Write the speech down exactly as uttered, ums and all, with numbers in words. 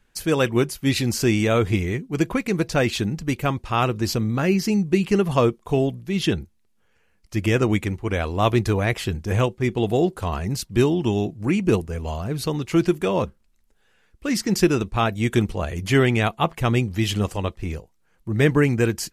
It's Phil Edwards, Vision C E O here, with a quick invitation to become part of this amazing beacon of hope called Vision. Together we can put our love into action to help people of all kinds build or rebuild their lives on the truth of God. Please consider the part you can play during our upcoming Vision-a-thon appeal, remembering that it's